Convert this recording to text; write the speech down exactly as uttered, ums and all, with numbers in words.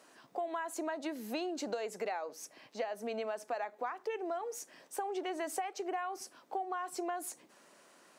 com máxima de vinte e dois graus. Já as mínimas para Quatro Irmãos são de dezessete graus, com máximas